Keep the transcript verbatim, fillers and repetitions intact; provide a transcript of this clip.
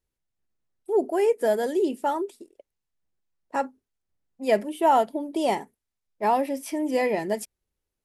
不规则的立方体，它也不需要通电，然后是清洁人的。